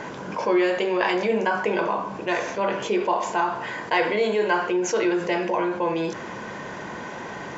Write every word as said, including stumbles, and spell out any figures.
Korea thing where I knew nothing about like all the K-pop stuff. I really knew nothing, so it was damn boring for me.